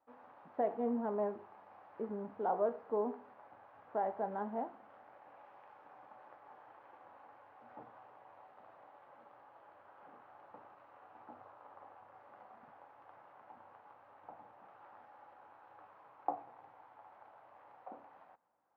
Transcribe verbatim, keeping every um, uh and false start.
Second हमें इन flowers को fry करना है।